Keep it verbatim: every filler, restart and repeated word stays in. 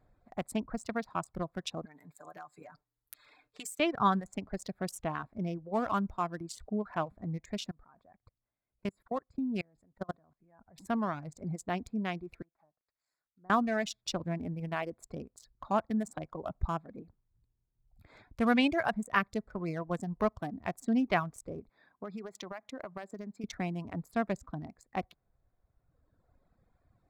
at Saint Christopher's Hospital for Children in Philadelphia. He stayed on the Saint Christopher staff in a War on Poverty school health and nutrition project. His fourteen years in Philadelphia are summarized in his nineteen ninety-three text, Malnourished Children in the United States, Caught in the Cycle of Poverty. The remainder of his active career was in Brooklyn at SUNY Downstate, where he was director of residency training and service clinics at